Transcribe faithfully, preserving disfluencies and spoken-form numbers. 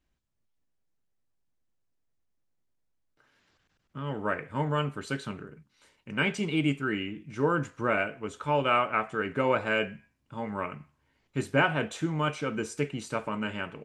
All right, home run for six hundred. In nineteen eighty-three, George Brett was called out after a go-ahead home run. His bat had too much of the sticky stuff on the handle.